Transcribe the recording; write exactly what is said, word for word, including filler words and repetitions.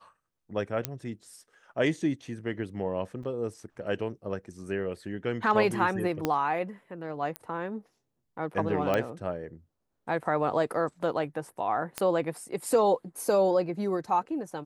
Like I don't eat. I used to eat cheeseburgers more often, but that's I don't like it's zero. So you're going. How many times they've lied in their lifetime? I would probably in their lifetime. Know. I'd probably want like or like this far. So like if if so so like if you were talking to somebody.